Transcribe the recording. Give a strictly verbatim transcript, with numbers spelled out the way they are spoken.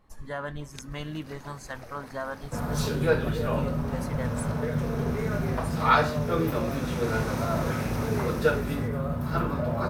Javanese is mainly based on Central Javanese Presidency. 사십 병이 넘는 집에 가다가 어차피 하는 건 똑같아.